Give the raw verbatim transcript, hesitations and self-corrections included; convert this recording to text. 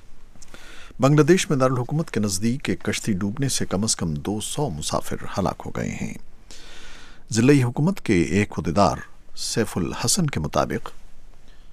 बांग्लादेश में दारुल हुकूमत के नज़दीक एक कश्ती डूबने से कम अज़ कम दो सौ मुसाफिर हलाक हो गए हैं। ज़िले हुकूमत के एक खुदेदार सैफुल हसन के मुताबिक